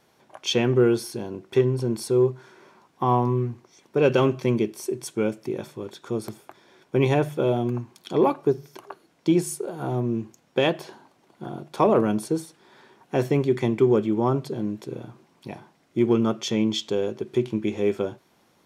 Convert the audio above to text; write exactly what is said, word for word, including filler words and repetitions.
chambers and pins and so. Um, but I don't think it's it's worth the effort, because of when you have um, a lock with these um, bad uh, tolerances, I think you can do what you want, and uh, yeah, you will not change the, the picking behavior